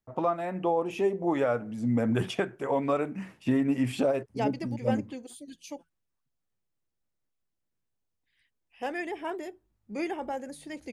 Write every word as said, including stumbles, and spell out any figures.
Yapılan en doğru şey bu yani bizim memlekette. Onların şeyini ifşa Ya etmek. bir de bu güvenlik duygusunu da çok, hem öyle hem de böyle haberlerin sürekli